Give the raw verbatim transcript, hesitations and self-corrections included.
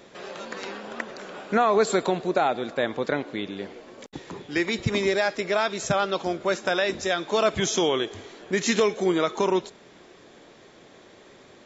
No, questo è computato il tempo, tranquilli. Le vittime di reati gravi saranno con questa legge ancora più soli. Ne cito alcuni: la corruzione,